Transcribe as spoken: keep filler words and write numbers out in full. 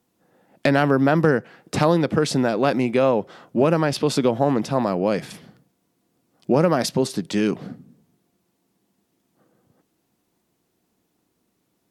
And I remember telling the person that let me go, what am I supposed to go home and tell my wife? What am I supposed to do?